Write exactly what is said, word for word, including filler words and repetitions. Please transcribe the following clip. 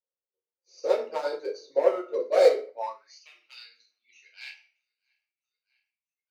Sometimes it's smarter to wait, or sometimes you should act.